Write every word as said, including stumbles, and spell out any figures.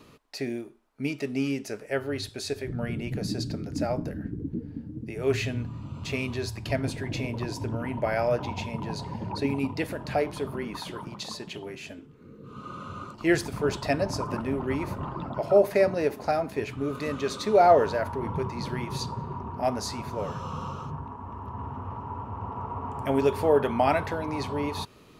to meet the needs of every specific marine ecosystem that's out there. The ocean changes, the chemistry changes, the marine biology changes, so you need different types of reefs for each situation. Here's the first tenants of the new reef. A whole family of clownfish moved in just two hours after we put these reefs on the seafloor. And we look forward to monitoring these reefs